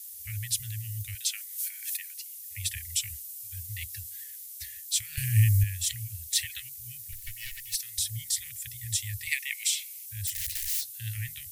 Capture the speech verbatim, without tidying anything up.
parlamentsmedlemmer om at gøre det samme. Det har de fleste af dem så nægtet. Så har han slået telt op ude på premierministerens vinslot, fordi han siger, at det her det er også slotets ejendom.